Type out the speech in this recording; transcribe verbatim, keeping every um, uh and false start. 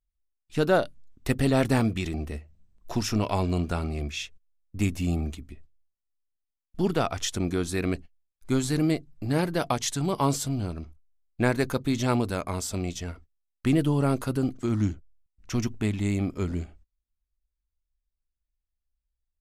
Ya da tepelerden birinde kurşunu alnından yemiş, dediğim gibi. Burada açtım gözlerimi. Gözlerimi nerede açtığımı ansımlıyorum. Nerede kapayacağımı da ansamayacağım. Beni doğuran kadın ölü. Çocuk belleğim ölü.